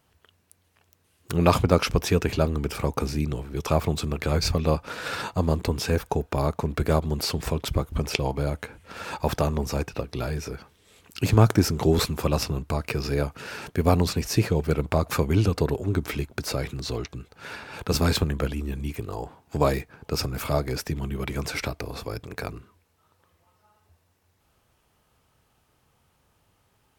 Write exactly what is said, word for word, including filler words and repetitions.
Am Nachmittag spazierte ich lange mit Frau Casino. Wir trafen uns in der Greifswalder am Anton Sewko-Park und begaben uns zum Volkspark Prenzlauer Berg auf der anderen Seite der Gleise. Ich mag diesen großen, verlassenen Park hier sehr. Wir waren uns nicht sicher, ob wir den Park verwildert oder ungepflegt bezeichnen sollten. Das weiß man in Berlin ja nie genau. Wobei das eine Frage ist, die man über die ganze Stadt ausweiten kann.